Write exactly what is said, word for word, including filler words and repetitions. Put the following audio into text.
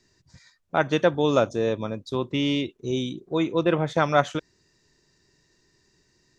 আর যেটা বললা যে মানে যদি এই ওই ওদের ভাষায় আমরা আসলে